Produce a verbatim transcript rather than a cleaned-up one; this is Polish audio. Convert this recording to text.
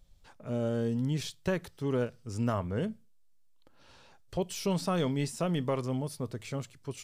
niż te, które znamy. Potrząsają miejscami bardzo mocno, te książki